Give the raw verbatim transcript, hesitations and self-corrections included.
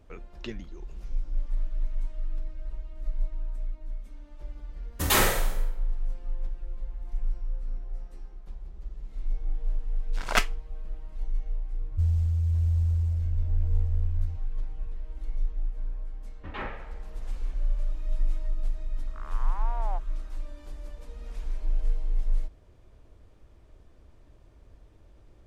¡Qué lío!